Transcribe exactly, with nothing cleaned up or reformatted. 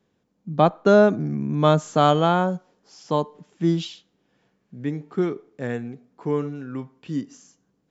Butter Masala Saltfish Beancurd and Kueh Lupis